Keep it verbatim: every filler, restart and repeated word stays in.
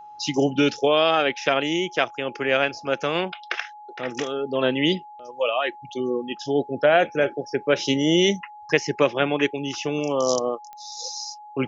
petit groupe de trois avec Charlie qui a repris un peu les rênes ce matin, dans la nuit. Euh, voilà, écoute, euh, on est toujours au contact. La course n'est pas finie. Après, c'est pas vraiment des conditions euh, pour le